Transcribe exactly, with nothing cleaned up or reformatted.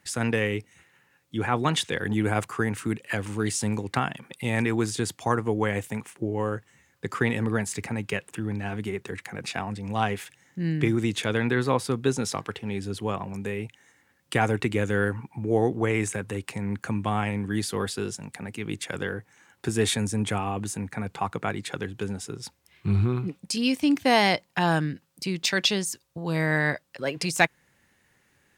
Sunday, you have lunch there and you have Korean food every single time. And it was just part of a way, I think, for the Korean immigrants to kind of get through and navigate their kind of challenging life, mm. be with each other. And there's also business opportunities as well when they gather together, more ways that they can combine resources and kind of give each other positions and jobs and kind of talk about each other's businesses. Mm-hmm. Do you think that, um, do churches where, like, do sec-